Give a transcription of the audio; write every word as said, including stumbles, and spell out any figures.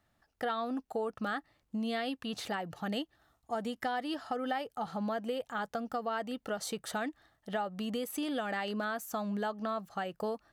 crown कोर्टमा न्यायपीठलाई भने, अधिकारीहरूलाई अहमदले आतङ्कवादी प्रशिक्षण र विदेशी लडाइँमा संलग्न भएको